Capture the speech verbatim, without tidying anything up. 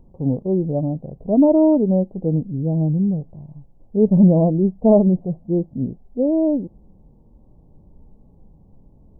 부모의 명하다. 드라마로 리메이크되는 이 영화는 뭘까요? 일 번 영화 미스터 미세스 스미스,